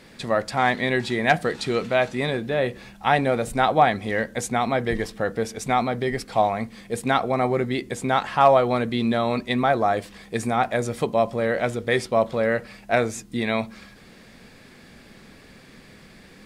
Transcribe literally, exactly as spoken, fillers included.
of our time, energy, and effort to it, but at the end of the day, I know that's not why I'm here. It's not my biggest purpose. It's not my biggest calling. It's not what I want to be. It's not how I want to be known in my life. It's not as a football player, as a baseball player, as, you know,